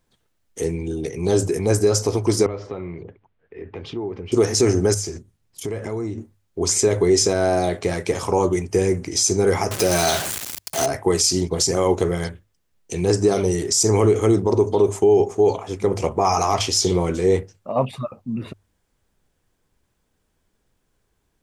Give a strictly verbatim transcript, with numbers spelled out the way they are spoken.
ان ال- الناس دي الناس دي يا اسطى، توم كروز ده اصلا تمثيله تمثيله يحس مش بيمثل، سريع قوي، والسلسله كويسه، ك... كاخراج وانتاج السيناريو حتى، آه، كويسين كويسين قوي قوي كمان. الناس دي يعني السينما هولي- هوليوود برضك برضك فوق فوق، عشان كده متربعه على عرش السينما ولا ايه؟ اه بصراحة